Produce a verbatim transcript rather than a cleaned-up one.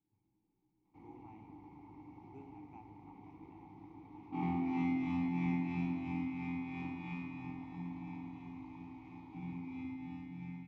รู้ไหมเรื่องนั้นการทำได้แล้ว